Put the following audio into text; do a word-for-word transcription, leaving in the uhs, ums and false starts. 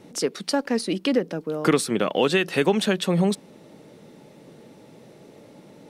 부착할 수 있게 됐다고요. 그렇습니다. 어제 대검찰청 형